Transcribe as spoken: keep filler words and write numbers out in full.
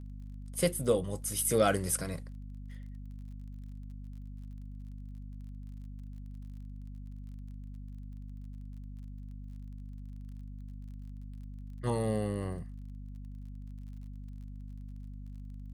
節度を持つ必要があるんですかね。うーん。